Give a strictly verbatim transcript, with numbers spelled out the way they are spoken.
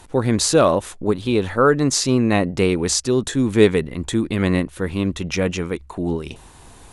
For himself, what he had heard and seen that day was still too vivid and too imminent for him to judge of it coolly.